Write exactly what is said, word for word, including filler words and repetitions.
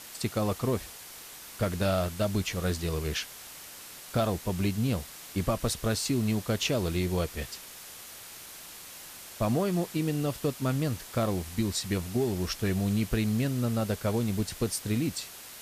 стекала кровь, когда добычу разделываешь. Карл побледнел, и папа спросил, не укачало ли его опять. По-моему, именно в тот момент Карл вбил себе в голову, что ему непременно надо кого-нибудь подстрелить,